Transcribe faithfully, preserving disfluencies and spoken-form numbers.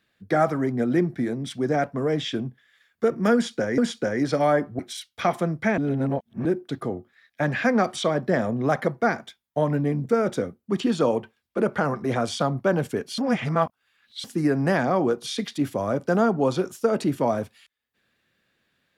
gathering Olympians with admiration, but most days, most days I would puff and pan in an elliptical and hang upside down like a bat on an inverter, which is odd, but apparently has some benefits. I'm healthier now at sixty-five than I was at thirty-five.